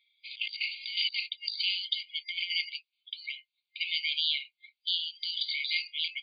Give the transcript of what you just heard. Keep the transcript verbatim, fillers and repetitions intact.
Secretaría de Agricultura, Ganadería e Industrias Agroalimentarias.